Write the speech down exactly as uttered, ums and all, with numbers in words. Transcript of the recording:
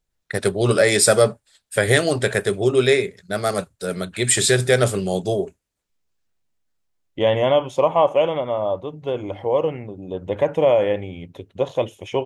كاتبه له لاي سبب، فهمه انت كاتبه له ليه، انما ما ت- ما تجيبش سيرتي انا في الموضوع. يعني انا بصراحه فعلا انا ضد الحوار ان الدكاتره يعني تتدخل في شغل